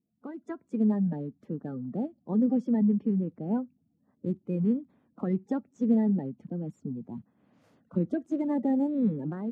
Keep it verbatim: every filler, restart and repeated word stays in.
걸쩍지근한 말투 가운데 어느 것이 맞는 표현일까요? 이때는 걸쩍지근한 말투가 맞습니다. 걸쩍지근하다는 말